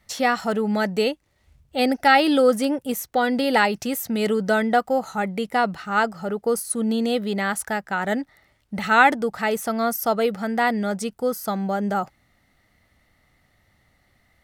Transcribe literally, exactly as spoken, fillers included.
व्याख्याहरूमध्ये, ankylosing spondylitis मेरुदण्डको हड्डीका भागहरूको सुन्निने विनाशका कारण ढाड दुखाइसँग सबैभन्दा नजिकको सम्बन्ध।